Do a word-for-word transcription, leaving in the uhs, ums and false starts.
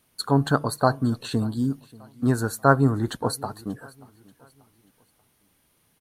"Skończę ostatniej księgi, nie zestawię liczb ostatnich."